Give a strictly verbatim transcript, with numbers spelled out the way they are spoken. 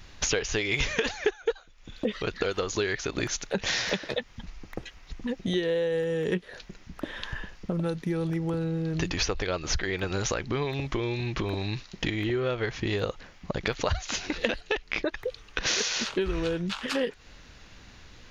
start singing. With those lyrics at least. Yay! I'm not the only one. They do something on the screen and then it's like boom, boom, boom. Do you ever feel like a plastic bag? You're the one.